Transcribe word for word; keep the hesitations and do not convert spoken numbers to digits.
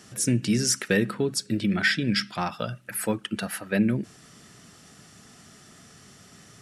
Übersetzen dieses Quellcodes in die Maschinensprache erfolgt unter Verwendung